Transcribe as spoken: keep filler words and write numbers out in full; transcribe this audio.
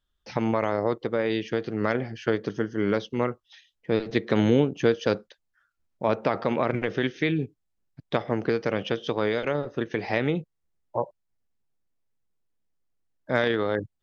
تحمرها، هحط بقى ايه شوية الملح، شوية الفلفل الأسمر، شوية الكمون، شوية شطة، وأقطع كام قرن فلفل، أقطعهم كده ترنشات صغيرة، فلفل حامي. أه، أيوه أيوه.